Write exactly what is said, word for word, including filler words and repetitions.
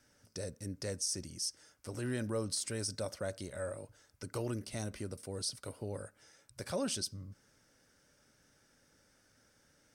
Dead in dead cities. Valyrian roads stray as a Dothraki arrow. The golden canopy of the forest of Cahor. The colors just...